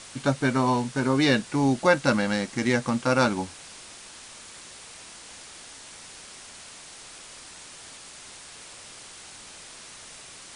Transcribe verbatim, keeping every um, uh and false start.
Estás pero, pero bien, tú cuéntame, me querías contar algo.